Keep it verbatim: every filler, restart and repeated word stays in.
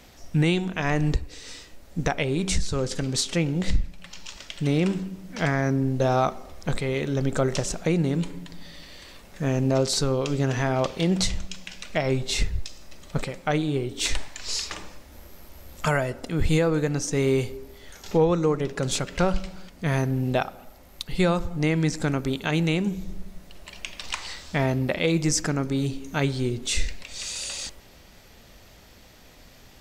name and the age, so it's going to be string name and uh, okay, let me call it as iname, and also we're gonna have int age, okay, age. All right, here we're gonna say overloaded constructor, and uh, here name is gonna be iname and age is gonna be age.